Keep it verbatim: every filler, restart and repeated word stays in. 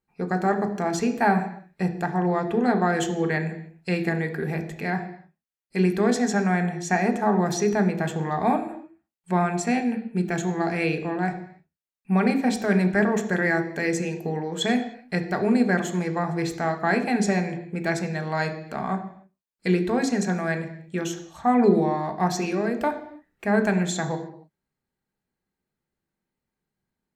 joka tarkoittaa sitä, että haluaa tulevaisuuden eikä nykyhetkeä. Eli toisin sanoen, sä et halua sitä, mitä sulla on, vaan sen, mitä sulla ei ole. Manifestoinnin perusperiaatteisiin kuuluu se, että universumi vahvistaa kaiken sen, mitä sinne laittaa. Eli toisin sanoen, jos haluaa asioita, käytännössä ho-